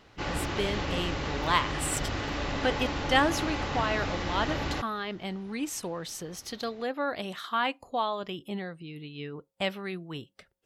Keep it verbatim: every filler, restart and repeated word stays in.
It's been a blast, but it does require a lot of time and resources to deliver a high-quality interview to you every week.